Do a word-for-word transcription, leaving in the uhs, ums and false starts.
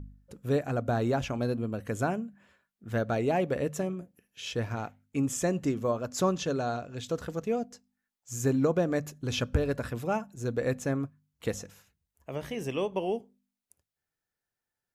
ועל הבעיה שעומדת במרכזן, והבעיה היא בעצם שהאינסנטיב או הרצון של הרשתות חברתיות, זה לא באמת לשפר את החברה, זה בעצם כסף. אבל אחי, זה לא ברור?